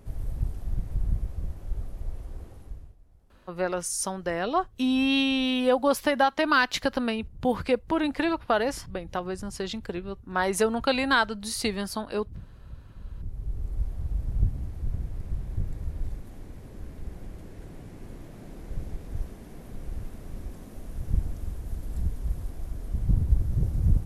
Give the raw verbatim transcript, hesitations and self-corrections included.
Novelas são dela. E eu gostei da temática também, porque, por incrível que pareça, bem, talvez não seja incrível, mas eu nunca li nada do Stevenson. Eu